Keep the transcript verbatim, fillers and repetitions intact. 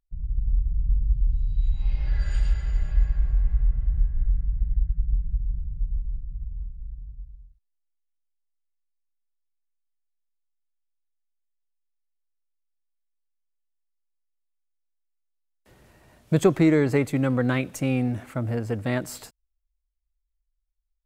Mitchell Peters, Etude number nineteen from his advanced